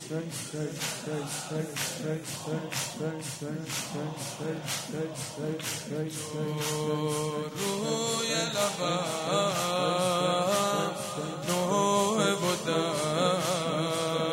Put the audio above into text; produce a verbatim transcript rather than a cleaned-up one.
روی لبم نوع بودم